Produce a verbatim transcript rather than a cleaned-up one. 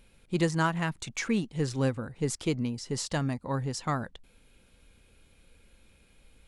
He does not have to treat his liver, his kidneys, his stomach, or his heart.